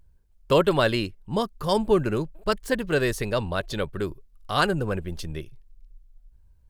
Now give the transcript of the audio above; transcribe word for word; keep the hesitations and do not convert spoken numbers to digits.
తోటమాలి మా కాంపౌండును పచ్చటి ప్రదేశంగా మార్చినప్పుడు ఆనందమనిపించింది.